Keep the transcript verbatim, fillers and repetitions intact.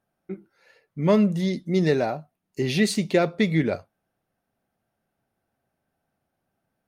Mandy Minella et Jessica Pegula.